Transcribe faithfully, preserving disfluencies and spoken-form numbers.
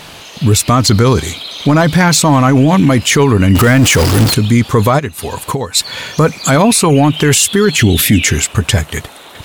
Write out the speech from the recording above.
responsibility. When I pass on, I want my children and grandchildren to be provided for, of course, but I also want their spiritual futures protected.